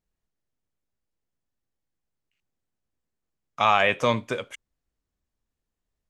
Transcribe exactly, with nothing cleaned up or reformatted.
Ah, então te-